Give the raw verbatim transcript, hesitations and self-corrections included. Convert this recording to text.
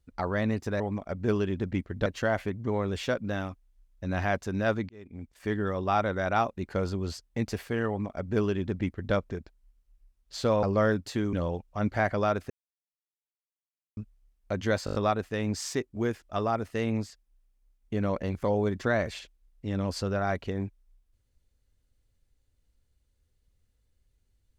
I ran into that ability to be productive traffic during the shutdown, and I had to navigate and figure a lot of that out because it was interfering with my ability to be productive. So I learned to, you know, unpack a lot of things, address a lot of things, sit with a lot of things, you know, and throw away the trash, you know, so that I can